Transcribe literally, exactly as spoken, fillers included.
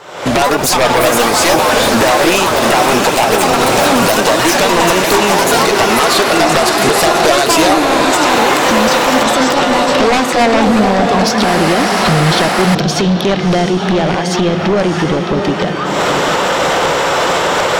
baru sepak bola Indonesia dari tahun ke tahun, dan jadikan momentum kita masuk enam belas besar Piala Asia. Setelah kalah melawan Australia, Indonesia pun tersingkir dari Piala Asia dua ribu dua puluh tiga.